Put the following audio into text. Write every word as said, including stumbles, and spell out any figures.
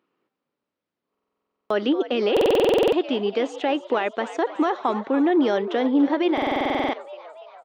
অলি এলে তিনিটা ষ্ট্ৰাইক পোৱাৰ পাছত মই সম্পূৰ্ণ নিয়ন্ত্ৰণহীনভাৱে